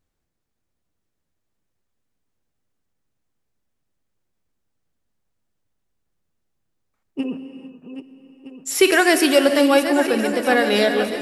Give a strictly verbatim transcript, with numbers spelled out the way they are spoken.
Mm, Sí, creo que sí, yo lo tengo ahí como pendiente para leerlo.